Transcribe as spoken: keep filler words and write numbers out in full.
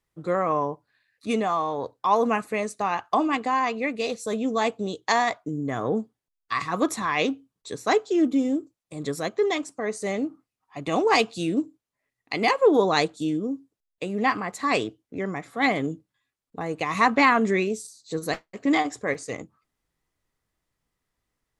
girl, you know, all of my friends thought, oh my God, you're gay, so you like me. Uh, no, I have a type, just like you do. And just like the next person, I don't like you. I never will like you. And you're not my type. You're my friend. Like, I have boundaries, just like the next person.